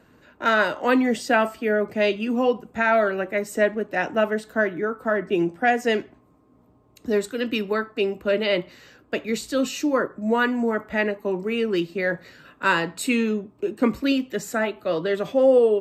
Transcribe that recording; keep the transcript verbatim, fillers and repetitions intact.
uh, on yourself here, okay? You hold the power, like I said, with that Lover's card, your card being present. There's going to be work being put in, but you're still short one more pentacle really here uh, to complete the cycle. There's a whole